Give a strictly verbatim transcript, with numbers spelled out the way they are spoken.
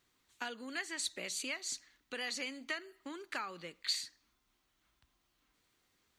Algunes espècies presenten un càudex.